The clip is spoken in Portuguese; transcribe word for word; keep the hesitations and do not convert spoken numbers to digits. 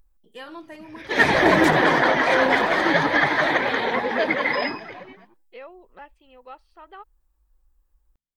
Eu não tenho muito... Eu, assim, eu gosto só da...